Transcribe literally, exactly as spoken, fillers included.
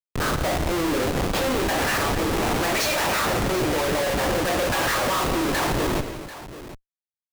แต่คือที่มีปัญหาคือมันไม่ใช่ปัญหาของคุณโดยตรงนะมันเป็นปัญหาว่าคุณกับคุณ